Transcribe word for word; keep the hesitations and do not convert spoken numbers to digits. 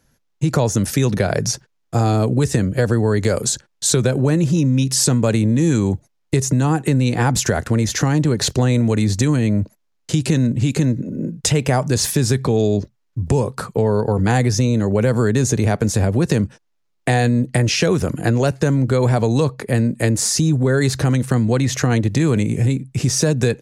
he calls them field guides, uh, with him everywhere he goes. So that when he meets somebody new, it's not in the abstract. When he's trying to explain what he's doing, he can he can take out this physical book or or magazine or whatever it is that he happens to have with him and and show them and let them go have a look and and see where he's coming from, what he's trying to do. And he he, he said that